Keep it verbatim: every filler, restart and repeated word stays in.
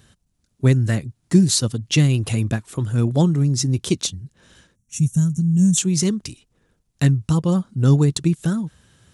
When that goose of a Jane came back from her wanderings in the kitchen, she found the nurseries empty, and Baba nowhere to be found.